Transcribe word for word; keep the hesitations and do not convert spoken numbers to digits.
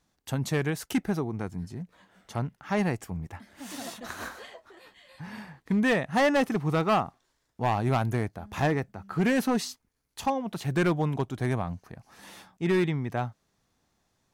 전체를 스킵해서 본다든지 전 하이라이트 봅니다. 근데 하이라이트를 보다가 와 이거 안 되겠다 봐야겠다 그래서 시, 처음부터 제대로 본 것도 되게 많고요. 일요일입니다.